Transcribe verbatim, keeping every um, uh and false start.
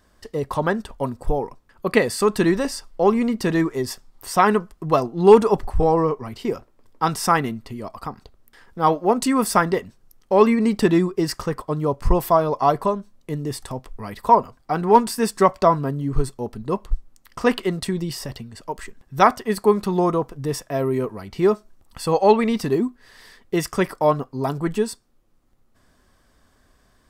a comment on Quora. Okay, so to do this, all you need to do is sign up, well, load up Quora right here and sign in to your account. Now, once you have signed in, all you need to do is click on your profile icon in this top right corner. And once this drop-down menu has opened up, click into the settings option. That is going to load up this area right here. So all we need to do is click on languages.